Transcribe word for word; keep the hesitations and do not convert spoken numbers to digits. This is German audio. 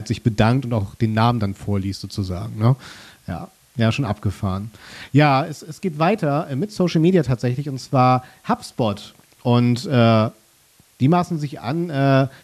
sich bedankt und auch den Namen dann vorliest sozusagen, ne? Ja. Ja, schon abgefahren. Ja, es, es geht weiter mit Social Media tatsächlich, und zwar HubSpot. Und äh, die maßen sich an, äh,